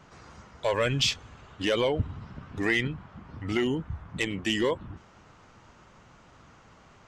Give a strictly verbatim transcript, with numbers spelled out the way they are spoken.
orange, yellow, green, blue, indigo.